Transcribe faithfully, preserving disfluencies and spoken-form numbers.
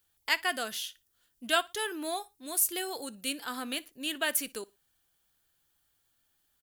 একাদশ, ডক্টর মো মোসলেহ উদ্দিন আহমেদ নির্বাচিত।